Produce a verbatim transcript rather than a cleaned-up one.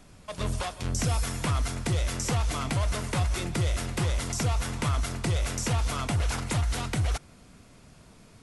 Suck my dick, suck my motherfucking dick, dick, suck my dick, suck my